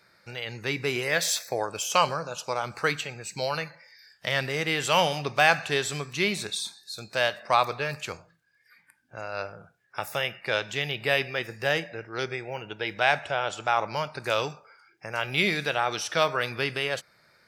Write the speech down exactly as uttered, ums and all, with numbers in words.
in V B S for the summer. That's what I'm preaching this morning. And it is on the baptism of Jesus. Isn't that providential? Uh, I think uh, Jenny gave me the date that Ruby wanted to be baptized about a month ago. And I knew that I was covering V B S.